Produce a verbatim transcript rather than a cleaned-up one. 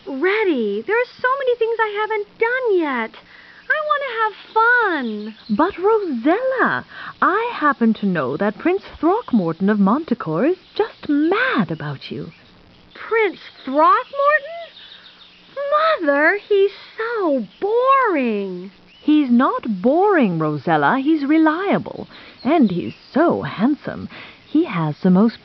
Reddy, there are so many things I haven't done yet. I want to have fun. But, Rosella, I happen to know that Prince Throckmorton of Montecourt is just mad about you. Prince Throckmorton? Mother, he's so boring. He's not boring, Rosella. He's reliable. And he's so handsome. He has the most